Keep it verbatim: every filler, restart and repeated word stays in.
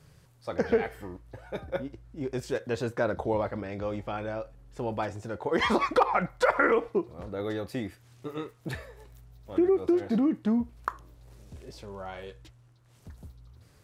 It's like a jackfruit. it's just, that's just got a core like a mango. You find out someone bites into the core. You're like, God damn! Well, there go your teeth. do, do, do, do, do. It's a riot.